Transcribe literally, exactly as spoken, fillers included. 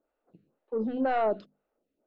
普通的